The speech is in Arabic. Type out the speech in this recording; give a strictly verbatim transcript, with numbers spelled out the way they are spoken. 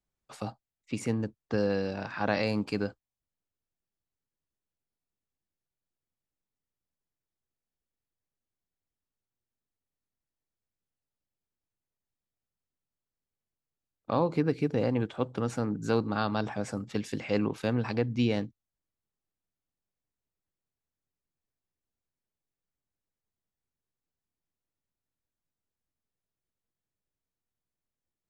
ففي سنة آه، حرقان كده. اه كده كده يعني، بتحط مثلا بتزود معاها ملح مثلا، فلفل حلو، فاهم الحاجات دي يعني.